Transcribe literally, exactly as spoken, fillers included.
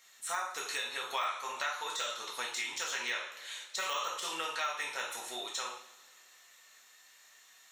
Pháp thực hiện hiệu quả công tác hỗ trợ thủ tục hành chính cho doanh nghiệp, trong đó tập trung nâng cao tinh thần phục vụ trong